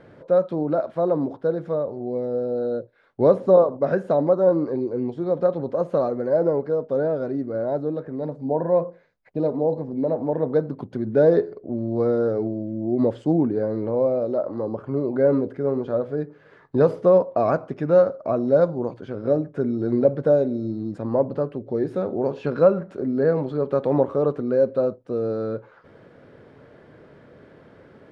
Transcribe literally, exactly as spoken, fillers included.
بتاعته لا فعلا مختلفة و واسطى بحس عامة ال- الموسيقى بتاعته بتأثر على البني آدم وكده بطريقة غريبة. يعني عايز أقول لك إن أنا في مرة أحكي لك موقف إن أنا في مرة بجد كنت متضايق و... ومفصول، يعني اللي هو لا م- مخنوق جامد كده ومش عارف إيه. يا اسطى قعدت كده على اللاب ورحت شغلت ال- اللاب بتاع السماعات بتاعته كويسة، ورحت شغلت اللي هي الموسيقى بتاعت عمر خيرت اللي هي بتاعت